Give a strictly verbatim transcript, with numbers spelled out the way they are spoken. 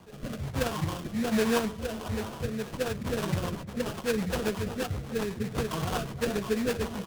Number one, in the third,